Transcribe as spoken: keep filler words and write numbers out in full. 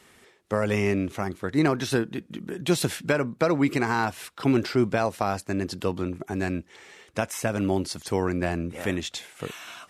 Berlin, Frankfurt, you know, just a just a, about, a, about a week and a half coming through Belfast and into Dublin, and then that's seven months of touring then yeah. finished. For,